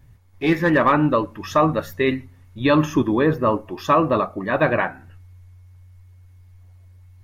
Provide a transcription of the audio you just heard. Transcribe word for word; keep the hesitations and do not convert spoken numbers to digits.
És a llevant del Tossal d'Astell i al sud-oest del Tossal de la Collada Gran.